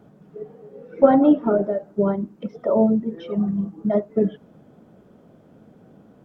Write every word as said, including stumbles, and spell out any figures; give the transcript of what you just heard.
Funny how that one is the only chimney that would